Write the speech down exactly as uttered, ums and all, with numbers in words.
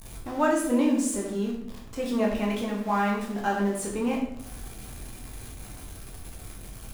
And what is the news, said he, taking a pannikin of wine from the oven and sipping it.